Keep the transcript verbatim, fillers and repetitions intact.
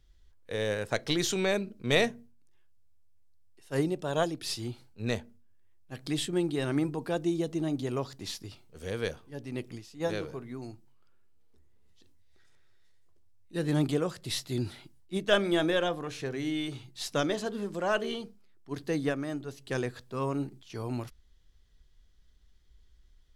Ε, θα κλείσουμε με... Θα είναι παράληψη. Ναι. Να κλείσουμε και να μην πω κάτι για την Αγγελόχτιστη. Βέβαια. Για την εκκλησία Βέβαια. του χωριού. Για την Αγγελόχτιστη. Ήταν μια μέρα βροχερή στα μέσα του Φεβράρι που ήρθε για μένα το θκιαλεχτόν και όμορφο.